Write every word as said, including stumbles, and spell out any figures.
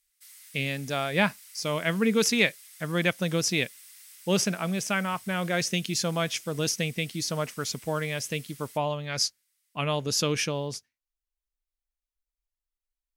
And uh, yeah, so everybody go see it. Everybody definitely go see it. Well, listen, I'm going to sign off now, guys. Thank you so much for listening. Thank you so much for supporting us. Thank you for following us on all the socials.